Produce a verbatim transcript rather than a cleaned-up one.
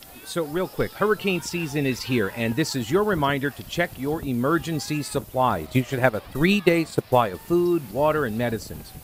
So real quick, hurricane season is here, and this is your reminder to check your emergency supplies. You should have a three-day supply of food, water, and medicines.